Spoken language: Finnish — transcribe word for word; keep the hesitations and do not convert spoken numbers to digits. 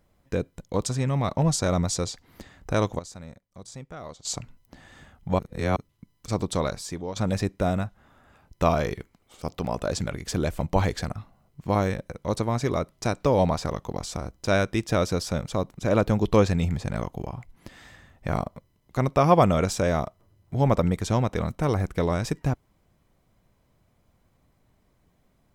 että oot sä siinä oma, omassa elämässäsi tai elokuvassa, niin oot sä siinä pääosassa. Va- ja satut sä olemaan sivuosan esittäjänä tai sattumalta esimerkiksi sen leffan pahiksena. Vai oot sä vaan sillä, että sä et ole omassa elokuvassa. Että sä et itse asiassa, sä, oot, sä elät jonkun toisen ihmisen elokuvaa. Ja kannattaa havainnoida se ja huomata, mikä se oma tilanne tällä hetkellä on. Ja sitten